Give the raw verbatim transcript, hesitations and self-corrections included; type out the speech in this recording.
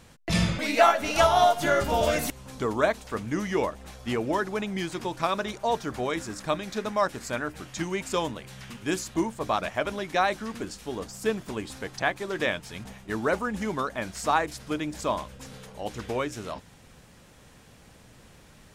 We are the Altar Boys. Direct from New York, the award-winning musical comedy Altar Boys is coming to the Market Center for two weeks only. This spoof about a heavenly guy group is full of sinfully spectacular dancing, irreverent humor, and side-splitting songs. Altar Boys is a